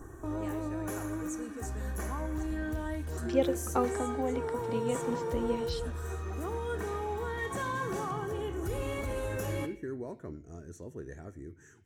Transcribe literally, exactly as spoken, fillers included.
Вера алкоголика, привет настоящий. You're welcome. Uh, it's lovely to have you.